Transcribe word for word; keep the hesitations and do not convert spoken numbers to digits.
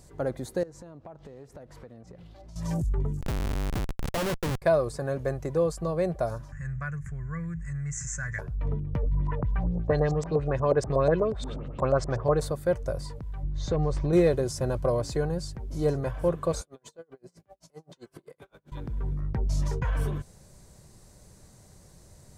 para que ustedes sean parte de esta experiencia. Estamos ubicados en el veintidós noventa en Battlefield Road en Mississauga. Tenemos los mejores modelos con las mejores ofertas. Somos líderes en aprobaciones y el mejor customer service en G T A.